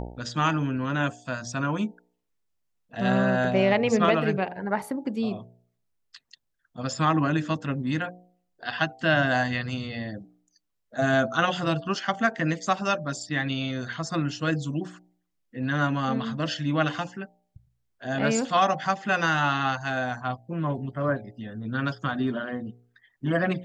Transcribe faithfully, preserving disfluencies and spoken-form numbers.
بسمع له من وانا في ثانوي. اه ده آه بيغني من بسمع له بدري حاجة. بقى، انا بحسبه جديد. اه بسمع له بقالي فترة كبيرة حتى، يعني آه انا ما حضرتلوش حفلة، كان نفسي احضر بس يعني حصل شوية ظروف ان انا ما ما امم. احضرش ليه ولا حفلة. آه بس في ايوه. اقرب حفلة انا ه- هكون مو- متواجد، يعني ان انا اسمع ليه الاغاني ليه اغاني